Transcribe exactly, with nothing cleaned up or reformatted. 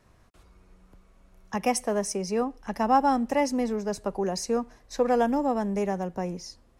Aquesta decisió acabava amb tres mesos d'especulació sobre la nova bandera del país.